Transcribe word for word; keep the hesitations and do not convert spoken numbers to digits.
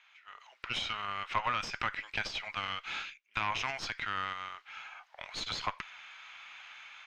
En plus, euh, enfin voilà, c'est pas qu'une question de d'argent, c'est que on, ce sera